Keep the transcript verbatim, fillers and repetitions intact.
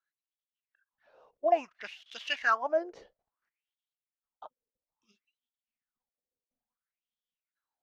Wait, the, the Fifth Element?